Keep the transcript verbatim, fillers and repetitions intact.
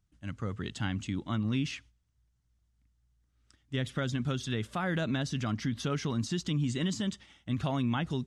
an appropriate time to unleash. The ex-president posted a fired-up message on Truth Social insisting he's innocent and calling Michael